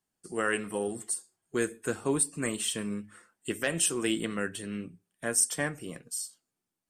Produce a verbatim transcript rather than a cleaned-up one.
were involved, with the host nation eventually emerging as champions.